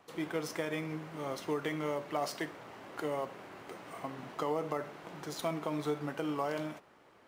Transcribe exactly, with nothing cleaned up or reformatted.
Speakers carrying uh, sporting a plastic uh, um, cover, but this one comes with metal alloy.